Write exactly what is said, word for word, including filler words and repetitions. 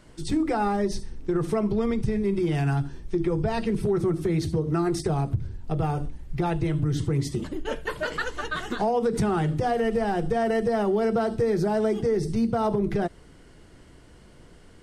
Two guys that are from Bloomington, Indiana, that go back and forth on Facebook nonstop about goddamn Bruce Springsteen. All the time. Da-da-da, da-da-da, what about this? I like this. Deep album cut.